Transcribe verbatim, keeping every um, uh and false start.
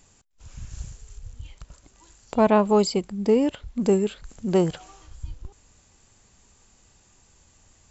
паровозик дыр дыр дыр